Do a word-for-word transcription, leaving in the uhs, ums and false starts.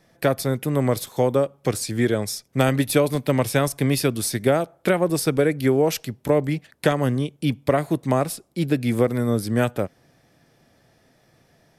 кацането на марсохода Perseverance. Най-амбициозната марсианска мисия до сега трябва да събере геоложки проби, камъни и прах от Марс и да ги върне на Земята.